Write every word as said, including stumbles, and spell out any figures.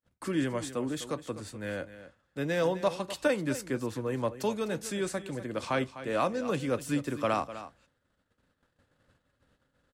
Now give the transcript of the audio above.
くりしました。嬉しかったですね。でね、本当は吐きたいんですけど、その今東京ね、梅雨さっきも言ったけど入って雨の日が続いてるから